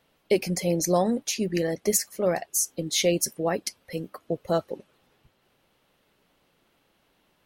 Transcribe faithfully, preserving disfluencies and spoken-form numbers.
It contains long, tubular disc florets in shades of white, pink or purple.